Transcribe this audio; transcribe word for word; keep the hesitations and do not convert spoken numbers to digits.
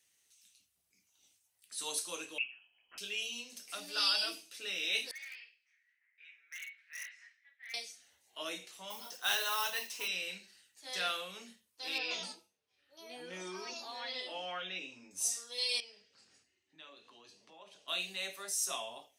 So it's got to go cleaned a lot of plates. I pumped a lot of tin down in New Orleans. Now it goes, but I never saw